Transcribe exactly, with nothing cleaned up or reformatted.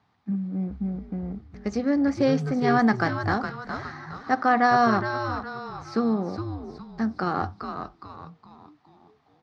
うんうんうんうん。だか自分の性質に合わなかった。だから、そう、なんか